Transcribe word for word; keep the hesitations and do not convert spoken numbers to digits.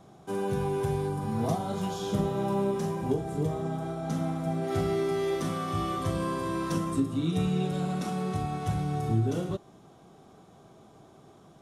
Moi je chante pour toi, te dire le